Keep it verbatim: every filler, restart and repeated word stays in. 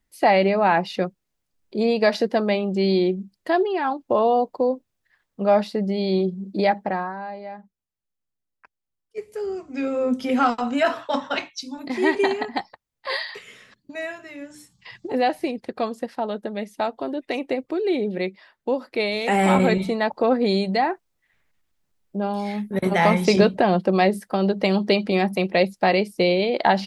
série, eu acho. E gosto também de caminhar um pouco, gosto de ir à praia. Que tudo! Que hobby ótimo! Queria. Meu Deus. Mas assim, tu- como você falou também, só quando tem tempo livre, porque com a É, rotina corrida, não, não consigo verdade. tanto, mas quando tem um tempinho assim para espairecer, acho